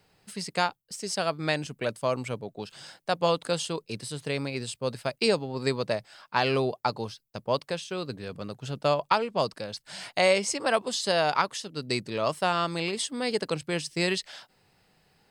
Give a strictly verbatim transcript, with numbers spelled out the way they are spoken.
Φυσικά στις αγαπημένες σου πλατφόρμες όπου ακούς τα podcast σου, είτε στο streaming είτε στο Spotify ή οπουδήποτε αλλού ακούς τα podcast σου. Δεν ξέρω αν το ακούς από το Apple Podcast. Ε, σήμερα, όπως ε, άκουσες από τον τίτλο, θα μιλήσουμε για τα conspiracy theories